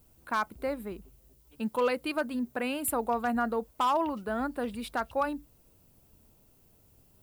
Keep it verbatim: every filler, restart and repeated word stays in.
Cap T V. Em coletiva de imprensa, o governador Paulo Dantas destacou a